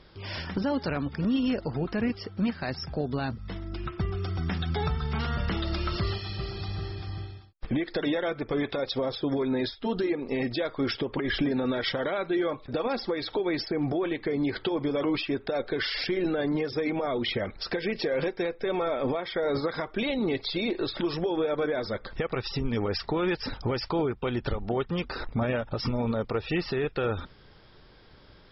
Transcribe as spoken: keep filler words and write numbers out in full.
З аўтарам кнігі гутарыць Міхась Скобла. Віктор, я рады павітаць вас у вольнай студыі. Дзякую, што прыйшлі на наша радыё. Да вас вайсковай сімволікай ніхто ў Беларусі так шчыльна не займаўся. Скажыце, гэтая тэма ваша захапленне ці службовы абавязак? Я професійны вайсковец, вайсковы палітработнік. Моя асноўная прафесія – это